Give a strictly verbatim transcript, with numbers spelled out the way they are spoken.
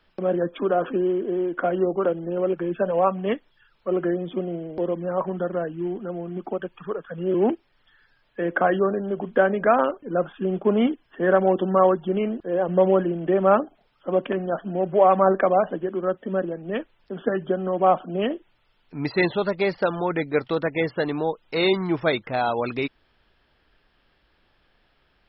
mari'achuudhaaf kaayyoo godhannee walgahii sana waamne. Walgahiin sun Oromiyaa hundarraayyuu namoonni qoodatti fudhataniiru. Kaayyoon inni guddaan egaa labsiin kun seera mootummaa wajjiniin amma waliin deema. Saba keenyaaf immoo bu'aa maal qabaa isa jedhu irratti mari'annee ibsa ejjennoo baafnee. Miseensota keessan immoo deeggartoota keessan immoo eenyu fa'i ka walgahii?